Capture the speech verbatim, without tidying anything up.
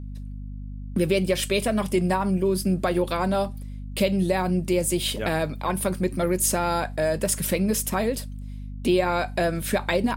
wir werden ja später noch den namenlosen Bajoraner kennenlernen, der sich ja. ähm, anfangs mit Maritza äh, das Gefängnis teilt, der ähm, für eine